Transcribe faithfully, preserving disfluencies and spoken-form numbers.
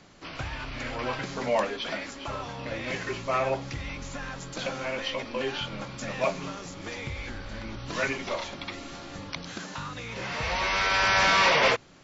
And we're looking for more this time. So we've got a nitrous bottle, sitting at it someplace, and a, and a button, ready to go.